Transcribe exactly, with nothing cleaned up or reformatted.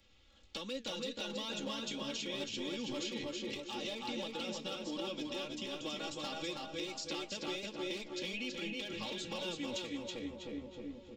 તમે તાજેતરમાં જ વાંચ્યું હશે, જોયું હશે કે આઈઆઈટી મદ્રાસના પૂર્વ વિદ્યાર્થીઓ દ્વારા સ્થાપિત એક સ્ટાર્ટઅપે એક થ્રી ડી પ્રિન્ટેડ હાઉસ બનાવ્યું છે.